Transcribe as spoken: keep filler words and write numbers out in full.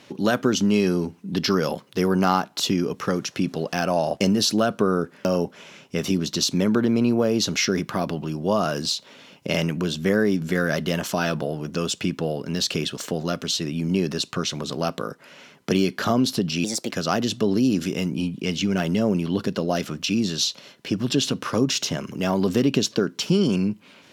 Lepers knew the drill. They were not to approach people at all. And this leper, oh, if he was dismembered in many ways, I'm sure he probably was, and was very, very identifiable with those people, in this case with full leprosy, that you knew this person was a leper. But he comes to Jesus because I just believe, and you, as you and I know, when you look at the life of Jesus, people just approached him. Now, in Leviticus thirteen,